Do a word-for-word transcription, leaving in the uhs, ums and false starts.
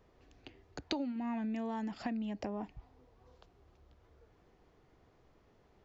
кто мама милана хаметова